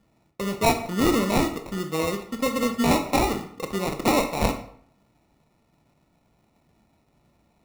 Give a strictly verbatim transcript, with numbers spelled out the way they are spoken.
It is best for you to announce it to your birds because it is no fun if you don't say it back.